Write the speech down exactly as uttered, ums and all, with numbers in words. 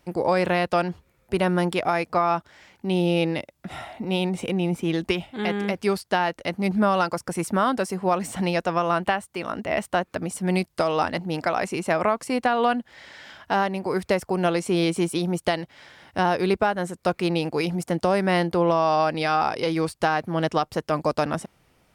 niin kuin oireeton pidemmänkin aikaa, niin, niin, niin silti. Mm. Että et just tämä, että et nyt me ollaan, koska siis mä oon tosi huolissani jo tavallaan tästä tilanteesta, että missä me nyt ollaan, että minkälaisia seurauksia tällä on. Ää, niin kuin yhteiskunnallisia, siis ihmisten ää, ylipäätänsä toki niin kuin ihmisten toimeentuloon ja, ja just tämä, että monet lapset on kotona